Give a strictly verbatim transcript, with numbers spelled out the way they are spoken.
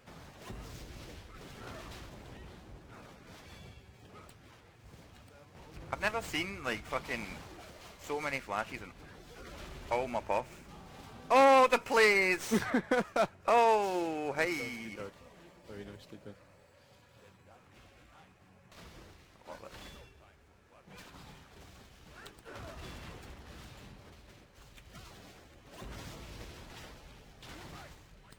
I've never seen like fucking so many flashes and all my puff. Oh, the plays! Oh, hey! Very nicely done.